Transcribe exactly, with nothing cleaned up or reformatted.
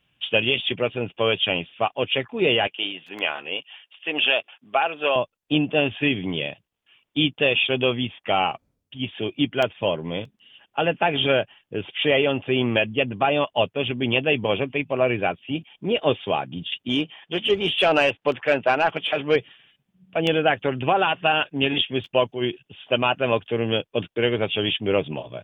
czterdzieści procent społeczeństwa oczekuje jakiejś zmiany, z tym, że bardzo intensywnie i te środowiska PiSu i Platformy, ale także sprzyjające im media dbają o to, żeby nie daj Boże tej polaryzacji nie osłabić. I rzeczywiście ona jest podkręcana, chociażby, pani redaktor, dwa lata mieliśmy spokój z tematem, o którym, od którego zaczęliśmy rozmowę.